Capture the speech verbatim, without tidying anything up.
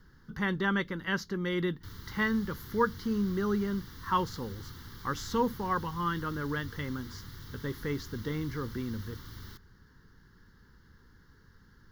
The pandemic, an estimated ten to fourteen million households are so far behind on their rent payments that they face the danger of being evicted.